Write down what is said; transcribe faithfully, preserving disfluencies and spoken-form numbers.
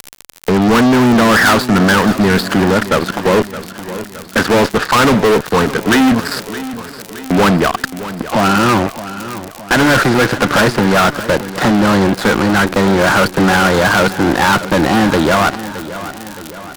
a one million dollar house in the mountains near a ski lift, that was a quote, as well as the final bullet point that reads, one yacht. Wow. I don't know if he's looked at the price of yachts, but ten million dollars certainly not getting you a house in Maui, a house in Aspen, and a yacht.